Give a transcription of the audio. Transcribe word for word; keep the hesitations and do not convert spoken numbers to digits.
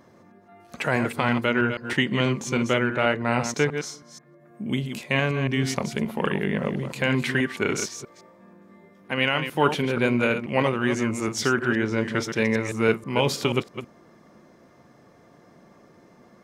trying to find better treatments and better diagnostics, we can do something for you. You know, we can treat this. I mean, I'm fortunate in that one of the reasons that surgery is interesting is that most of the